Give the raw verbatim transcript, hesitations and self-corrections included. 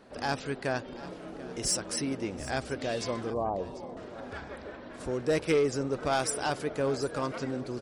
Africa is succeeding. Africa is on the rise. For decades in the past, Africa was a continent with